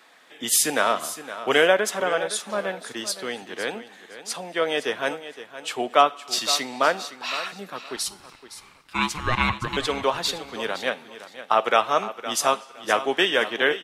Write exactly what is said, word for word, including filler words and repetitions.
있으나 오늘날을 살아가는 수많은 그리스도인들은 성경에 대한 조각 지식만 많이 갖고 있습니다. 어느 정도 하신 분이라면 아브라함, 이삭, 야곱의 이야기를